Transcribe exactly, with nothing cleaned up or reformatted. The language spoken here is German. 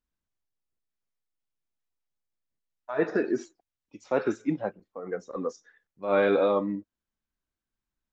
Zweite ist, die zweite ist inhaltlich vor allem ganz anders, weil ähm,